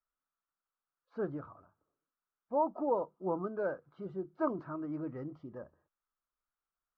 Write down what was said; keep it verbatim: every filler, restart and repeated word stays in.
设计好了，包括我们的其实正常的一个人体的